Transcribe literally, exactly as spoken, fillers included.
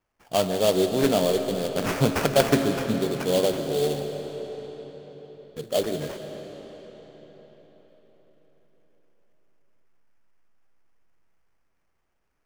아, 내가 외국에 나와 있구나. 약간 착각했을 정도로 좋아가지고 따지긴 했어.